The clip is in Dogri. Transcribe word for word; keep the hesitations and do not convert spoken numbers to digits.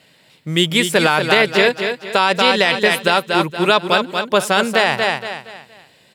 मिगी सलादै च ताजे लैट्टस दा कुरकुरापन पसंद ऐ।